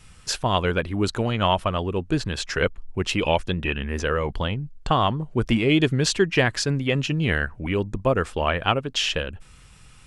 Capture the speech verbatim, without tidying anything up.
his father that he was going off on a little business trip, which he often did in his aeroplane. Tom, with the aid of Mister Jackson the engineer, wheeled the butterfly out of its shed.